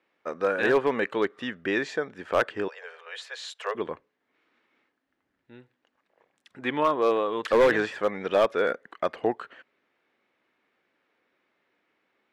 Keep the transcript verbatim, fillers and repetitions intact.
dat ja. heel veel met collectief bezig zijn, die vaak heel individualistisch struggelen. Hm. Dis-moi, wat wil je? Ah, wel gezegd van inderdaad, hè, ad hoc.